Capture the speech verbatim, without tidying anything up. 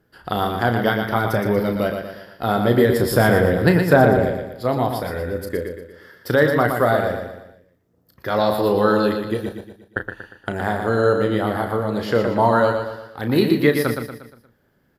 Um, haven't gotten in contact with him, but uh, maybe it's a Saturday. I think it's Saturday, so I'm off Saturday. That's good. Today's my Friday. Got off a little early, getting and I have her. Maybe I'll have her on the show tomorrow. I need to get some